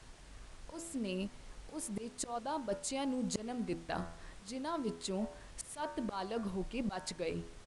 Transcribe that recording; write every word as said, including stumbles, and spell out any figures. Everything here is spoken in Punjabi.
ਉਸ ਨੇ ਉਸ ਦੇ ਚੌਦਾਂ ਬੱਚਿਆਂ ਨੂੰ ਜਨਮ ਦਿੱਤਾ, ਜਿਨ੍ਹਾਂ ਵਿੱਚੋਂ ਸੱਤ ਬਾਲਗ ਹੋ ਕੇ ਬਚ ਗਏ।